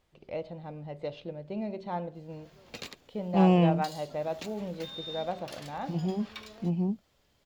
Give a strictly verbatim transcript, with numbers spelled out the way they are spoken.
die Eltern haben halt sehr schlimme Dinge getan mit diesen Kindern mhm. oder waren halt selber drogensüchtig oder was auch immer. Mhm. Mhm.